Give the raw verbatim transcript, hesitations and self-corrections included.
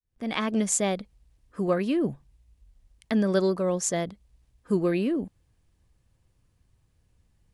Then Agnes said, "Who are you?" And the little girl said, "Who are you?"